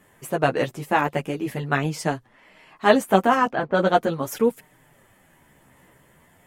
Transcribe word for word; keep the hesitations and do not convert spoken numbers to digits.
بسبب ارتفاع تكاليف المعيشة. هل استطاعت أن تضغط المصروف